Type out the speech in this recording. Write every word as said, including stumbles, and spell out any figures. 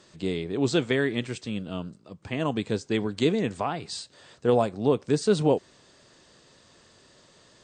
gave. It was a very interesting um, a panel because they were giving advice. They're like, look, this is what